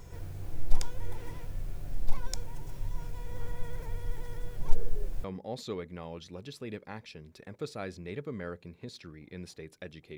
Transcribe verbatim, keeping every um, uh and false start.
also acknowledged legislative action to emphasize Native American history in the state's education.